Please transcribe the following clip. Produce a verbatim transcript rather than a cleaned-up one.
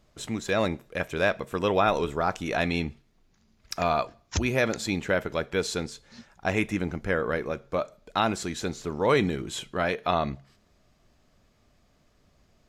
smooth sailing after that, but for a little while it was rocky. I mean, uh, we haven't seen traffic like this since, I hate to even compare it, right? Like, but honestly, since the Roy news, right? Um,